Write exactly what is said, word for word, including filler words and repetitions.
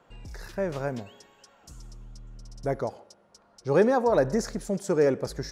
Crée vraiment. D'accord. J'aurais aimé avoir la description de ce réel parce que je